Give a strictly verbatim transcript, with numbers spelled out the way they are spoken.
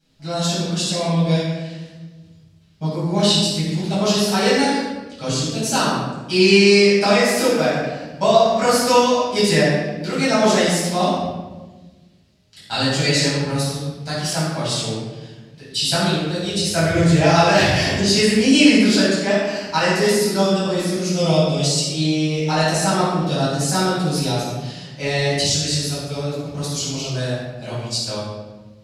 dla naszego Kościoła mogę, mogę głosić tych dwóch nabożeństw, a jednak Kościół ten sam. I to jest super, bo po prostu, wiecie, drugie nabożeństwo, ale czuję się po prostu taki sam Kościół. Ci sami ludzie, nie ci sami ludzie, ale się zmienili troszeczkę, ale to jest cudowne, bo jest różnorodność, i, ale ta sama kultura, ten sam entuzjazm. E, cieszymy się za to po prostu, że możemy robić to